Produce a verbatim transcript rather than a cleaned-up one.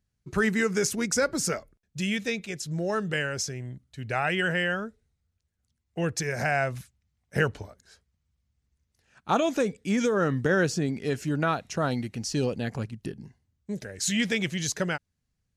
Preview of this week's episode. Do you think it's more embarrassing to dye your hair or to have hair plugs? I don't think either are embarrassing if you're not trying to conceal it and act like you didn't. Okay, so you think if you just come out